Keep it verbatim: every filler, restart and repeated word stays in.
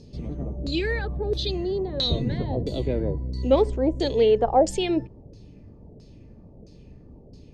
You're approaching me now, Matt. Okay, okay, okay. Most recently, the R C M